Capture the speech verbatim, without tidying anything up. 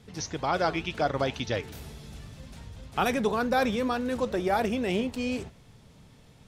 जिसके बाद आगे की कार्रवाई की जाएगी। हालांकि दुकानदार ये मानने को तैयार ही नहीं कि